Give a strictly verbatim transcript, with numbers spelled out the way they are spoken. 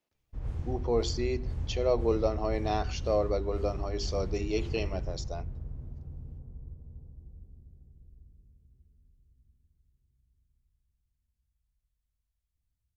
او پرسید: چرا گلدانهای نقشدار و گلدانهای ساده یک قیمت هستند؟